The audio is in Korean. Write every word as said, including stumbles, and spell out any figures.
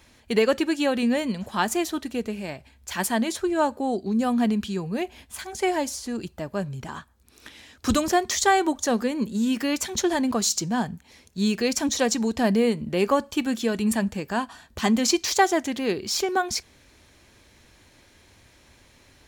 이 네거티브 기어링은 과세소득에 대해 자산을 소유하고 운영하는 비용을 상쇄할 수 있다고 합니다. 부동산 투자의 목적은 이익을 창출하는 것이지만 이익을 창출하지 못하는 네거티브 기어링 상태가 반드시 투자자들을 실망시키는